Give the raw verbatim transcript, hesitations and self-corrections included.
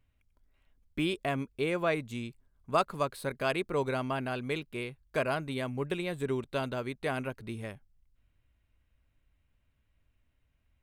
ਪੀਐੱਮਏਵਾਈਜੀ ਵੱਖ ਵੱਖ ਸਰਕਾਰੀ ਪ੍ਰੋਗਰਾਮਾਂ ਨਾਲ ਮਿਲ ਕੇ ਘਰਾਂ ਦੀਆਂ ਮੁੱਢਲੀਆਂ ਜ਼ਰੂਰਤਾਂ ਦਾ ਵੀ ਧਿਆਨ ਰੱਖਦੀ ਹੈ।